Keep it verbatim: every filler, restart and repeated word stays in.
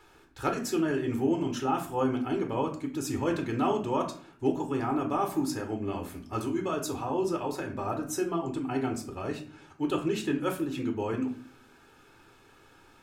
Traditionell in Wohn- und Schlafräumen eingebaut, gibt es sie heute genau dort, wo Koreaner barfuß herumlaufen, also überall zu Hause, außer im Badezimmer und im Eingangsbereich und auch nicht in öffentlichen Gebäuden.